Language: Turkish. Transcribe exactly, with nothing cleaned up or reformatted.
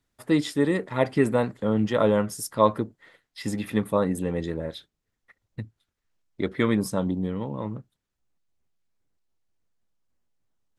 Hafta içleri herkesten önce alarmsız kalkıp çizgi film falan izlemeceler. Yapıyor muydun sen bilmiyorum ama onu.